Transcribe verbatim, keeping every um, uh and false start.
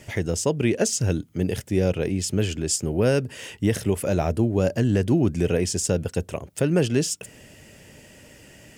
حيدا صبري أسهل من اختيار رئيس مجلس نواب يخلف العدو اللدود للرئيس السابق ترامب. فالمجلس